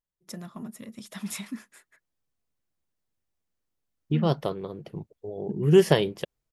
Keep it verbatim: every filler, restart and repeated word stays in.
めっちゃ仲間連れてきたみたいな。うん。岩田なんてもう、うるさいんちゃ